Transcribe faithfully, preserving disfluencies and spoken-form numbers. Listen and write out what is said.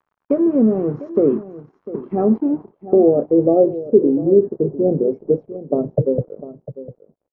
In the United States, a county or a large city usually handles this responsibility.